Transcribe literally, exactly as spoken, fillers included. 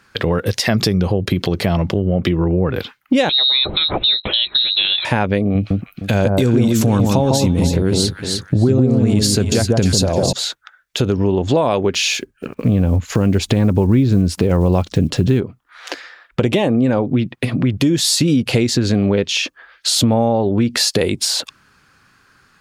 or attempting to hold people accountable won't be rewarded. Yeah. Having uh, elite foreign policymakers willingly subject themselves to the rule of law, which, you know, for understandable reasons, they are reluctant to do. But again, you know, we we do see cases in which small, weak states